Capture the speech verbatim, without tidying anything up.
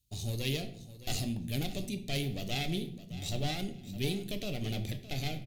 महोदय, अहं गणपतिपै वदामि, भवान् वेङ्कटरमणभट्टः